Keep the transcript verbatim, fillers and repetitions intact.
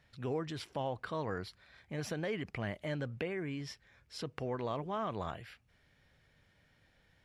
gorgeous fall colors, and it's a native plant, and the berries support a lot of wildlife.